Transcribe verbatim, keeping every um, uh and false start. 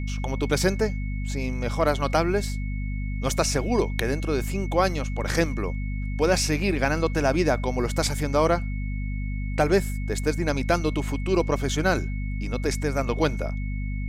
como tu presente, sin mejoras notables? ¿No estás seguro que dentro de cinco años, por ejemplo, puedas seguir ganándote la vida como lo estás haciendo ahora? Tal vez te estés dinamitando tu futuro profesional y no te estés dando cuenta.